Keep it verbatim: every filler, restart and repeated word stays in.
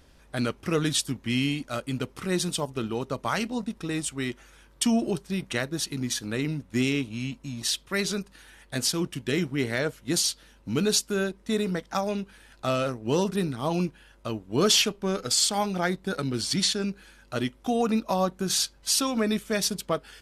and a privilege to be uh, in the presence of the Lord. The Bible declares where two or three gathers in His name, there He is present. And so today we have, yes, Minister Terry McAllen, a world-renowned a worshipper, a songwriter, a musician, a recording artist, so many facets. But